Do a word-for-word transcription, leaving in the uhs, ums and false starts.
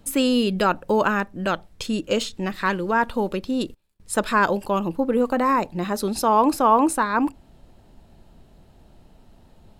ซี ดอท โอ อาร์ ดอท ที เอช นะคะหรือว่าโทรไปที่สภาองค์กรของผู้บริโภคก็ได้นะคะศูนย์ สอง สอง สาม